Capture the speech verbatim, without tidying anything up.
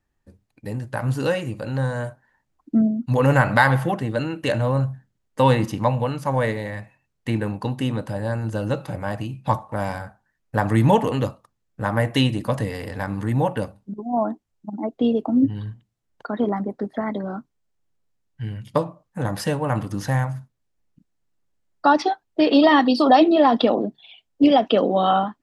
Đến từ tám rưỡi thì vẫn ờ, Ừ. muộn hơn hẳn ba mươi phút thì vẫn tiện hơn. Tôi thì chỉ mong muốn sau này tìm được một công ty mà thời gian giờ giấc thoải mái tí, hoặc là làm remote cũng được. Làm i tê thì có thể làm remote được. Đúng rồi, làm i tê thì cũng Ừ. có thể làm việc từ xa được. Ừ. Ơ, làm sale có làm được từ sao? Có chứ. Thì ý là ví dụ đấy như là kiểu như là kiểu ờ,